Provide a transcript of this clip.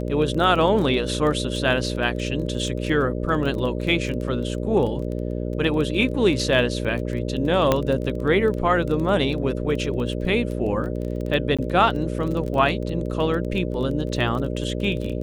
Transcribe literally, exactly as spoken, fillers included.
It was not only a source of satisfaction to secure a permanent location for the school, but it was equally satisfactory to know that the greater part of the money with which it was paid for had been gotten from the white and colored people in the town of Tuskegee.